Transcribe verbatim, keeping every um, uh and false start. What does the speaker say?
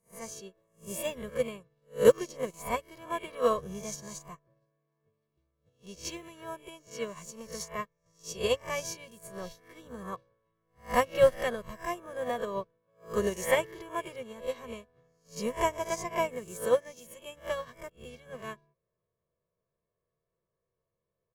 指し、にせんろくねん、独自のリサイクルモデルを生み出しました。リチウムイオン電池をはじめとした資源回収率の低いもの、環境負荷の高いものなどをこのリサイクルモデルに当てはめ、循環型社会の理想の実現化を図っているのが